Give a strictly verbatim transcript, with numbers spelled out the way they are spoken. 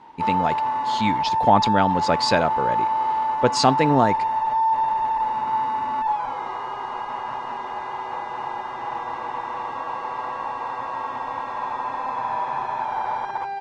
anything like huge. The quantum realm was like set up already. But something like